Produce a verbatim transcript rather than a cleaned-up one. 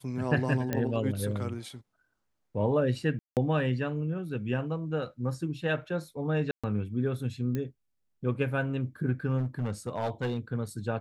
Ya Allah'ın alabalık Eyvallah büyütsün eyvallah. kardeşim. Vallahi işte doğuma heyecanlanıyoruz ya bir yandan da nasıl bir şey yapacağız ona heyecanlanıyoruz. Biliyorsun şimdi yok efendim kırkının kınası, altı ayın kınası,